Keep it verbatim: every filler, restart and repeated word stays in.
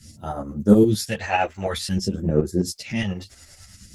Um, those that have more sensitive noses tend